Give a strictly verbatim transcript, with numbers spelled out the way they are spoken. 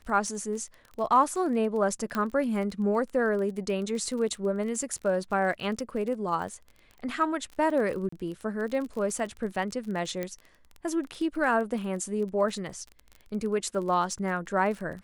processes will also enable us to comprehend more thoroughly the dangers to which women is exposed by our antiquated laws, and how much better it would be for her to employ such preventive measures as would keep her out of the hands of the abortionist, into which the laws now drive her.